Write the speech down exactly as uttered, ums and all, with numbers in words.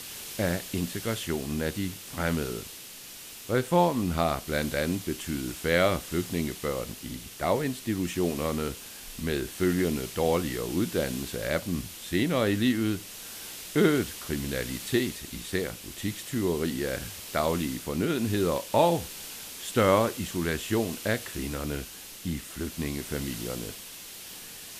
af integrationen af de fremmede. Reformen har blandt andet betydet færre flygtningebørn i daginstitutionerne, med følgende dårligere uddannelse af dem senere i livet, øget kriminalitet, især butikstyveri af daglige fornødenheder og større isolation af kvinderne i flygtningefamilierne.